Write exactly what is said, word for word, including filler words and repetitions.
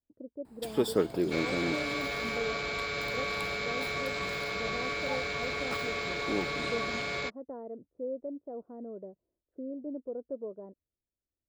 cricket ground Crystal T V and അദ്ദേഹം സഹതാരം ചേതൻ ചൗഹാനോട് ഫീൽഡിന് പുറത്തു പോകാൻ